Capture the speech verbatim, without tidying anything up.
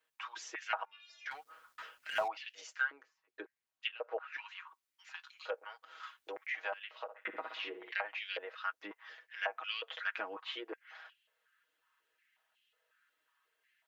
tous ces arts martiaux, là où ils se distinguent, c'est que tu es là pour survivre, en fait, concrètement. Donc tu vas aller frapper les parties génitales, tu vas aller frapper la glotte, la carotide.